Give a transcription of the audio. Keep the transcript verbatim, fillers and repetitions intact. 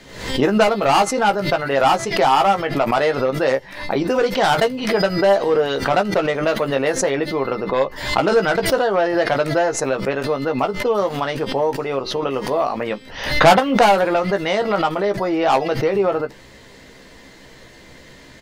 இருந்தாலும் ராசிநாதன் தன்னுடைய ராசிக்கு ஆறாம் வீட்டுல மறையிறது வந்து இதுவரைக்கும் அடங்கி கிடந்த ஒரு கடன் தொல்லைகளை கொஞ்சம் லேசா எழுப்பி விடுறதுக்கோ அல்லது நடுத்தர வயதை கடந்த சில பேருக்கு வந்து மருத்துவமனைக்கு போகக்கூடிய ஒரு சூழலுக்கோ அமையும். கடன்காரர்களை வந்து நேர்ல நம்மளே போய் அவங்க தேடி வர்றது